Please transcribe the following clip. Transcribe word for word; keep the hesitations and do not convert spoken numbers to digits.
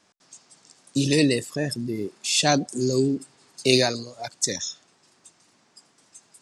Il est le frère de Chad Lowe, également acteur.